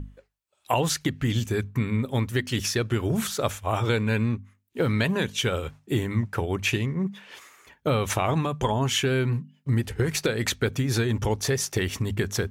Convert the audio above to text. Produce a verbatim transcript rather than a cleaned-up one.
ausgebildeten und wirklich sehr berufserfahrenen Manager im Coaching, Pharmabranche mit höchster Expertise in Prozesstechnik et cetera.